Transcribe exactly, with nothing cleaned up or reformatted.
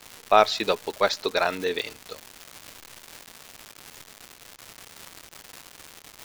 svilupparsi dopo questo grande evento.